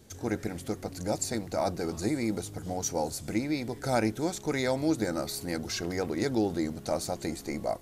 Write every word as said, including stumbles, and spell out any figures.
kuri pirms turpat gadsimta atdeva dzīvības par mūsu valsts brīvību, kā arī tos, kuri jau mūsdienās snieguši lielu ieguldījumu tās attīstībā.